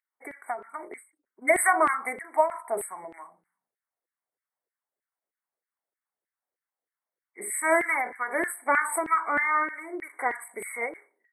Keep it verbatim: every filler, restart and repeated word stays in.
Kadın, ne zaman dedim, bu hafta sonu mu? Şöyle yaparız, ben sana ayarlayayım birkaç bir şey.